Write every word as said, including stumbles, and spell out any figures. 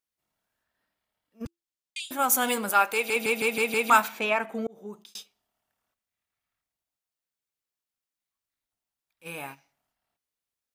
Relacionamento, mas ela teve, teve, teve, teve uma fera com o Hulk. É.